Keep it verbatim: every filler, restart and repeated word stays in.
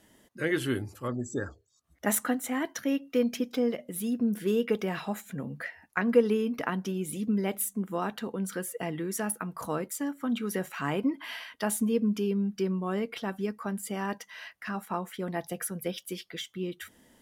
Dankeschön, freue mich sehr. Das Konzert trägt den Titel „Sieben Wege der Hoffnung“, angelehnt an die sieben letzten Worte unseres Erlösers am Kreuze von Joseph Haydn, das neben dem d-Moll-Klavierkonzert K V vierhundertsechsundsechzig gespielt